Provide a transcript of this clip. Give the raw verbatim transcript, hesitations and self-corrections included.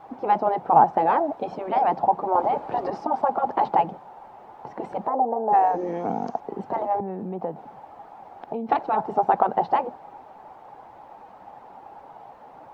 qui va tourner pour Instagram et celui-là il va te recommander plus de cent cinquante hashtags parce que c'est pas les mêmes euh, c'est pas les mêmes méthodes. Et une fois que tu vas avoir tes cent cinquante hashtags,